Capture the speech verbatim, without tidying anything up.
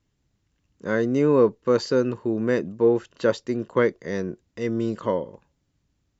I knew A Person Who Met Both Justin Quek and Amy Khor